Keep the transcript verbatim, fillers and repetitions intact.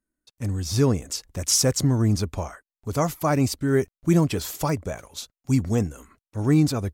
and resilience that sets Marines apart. With our fighting spirit, we don't just fight battles, we win them. Marines are the